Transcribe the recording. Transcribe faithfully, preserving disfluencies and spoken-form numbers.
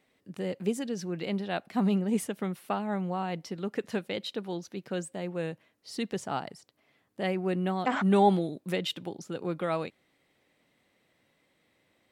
The visitors would ended up coming, Lisa, from far and wide to look at the vegetables because they were supersized. They were not normal vegetables that were growing.